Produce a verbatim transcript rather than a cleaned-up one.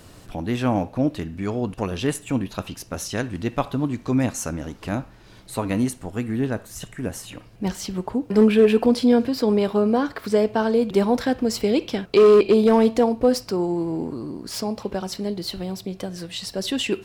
prend déjà en compte et le Bureau pour la gestion du trafic spatial du département du commerce américain s'organise pour réguler la circulation. Merci beaucoup. Donc je, je continue un peu sur mes remarques. Vous avez parlé des rentrées atmosphériques et ayant été en poste au Centre opérationnel de surveillance militaire des objets spatiaux, je suis